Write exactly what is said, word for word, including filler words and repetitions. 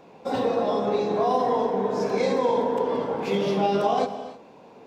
آمریکا و روسیه و کشورهای